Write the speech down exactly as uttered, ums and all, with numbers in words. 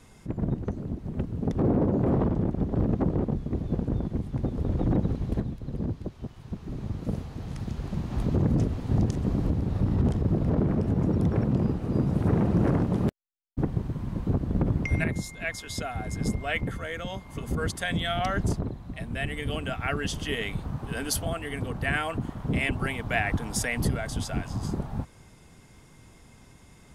Exercise is leg cradle for the first ten yards, and then you're going to go into Irish jig. And then this one, you're going to go down and bring it back, doing the same two exercises.